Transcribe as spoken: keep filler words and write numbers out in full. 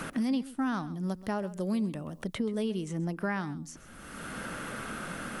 And then he frowned and looked out of the window at the two ladies in the grounds.